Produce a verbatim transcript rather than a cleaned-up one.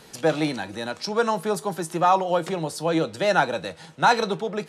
Berlina, gdje je na čuvenom filmskom festivalu ovaj film osvojio dve nagrade. Nagradu publike